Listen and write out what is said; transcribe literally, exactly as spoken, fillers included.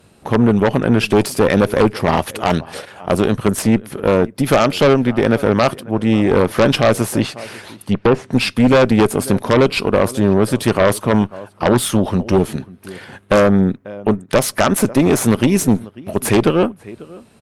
kommenden Wochenende steht der N F L-Draft an. Also im Prinzip äh, die Veranstaltung, die die N F L macht, wo die äh, Franchises sich die besten Spieler, die jetzt aus dem College oder aus der University rauskommen, aussuchen dürfen. Ähm, und das ganze Ding ist ein Riesenprozedere.